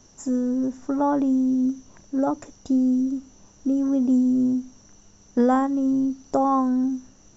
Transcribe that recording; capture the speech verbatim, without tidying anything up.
Flory, Lockety, Lively, Lani Tong